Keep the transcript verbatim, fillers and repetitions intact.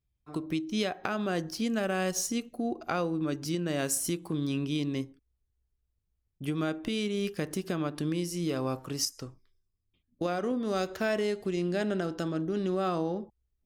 kupitia ama jina la siku au majina ya siku nyingine. Jumapili katika matumizi ya Wakristo. Warumi wa kale kulingana na utamaduni wao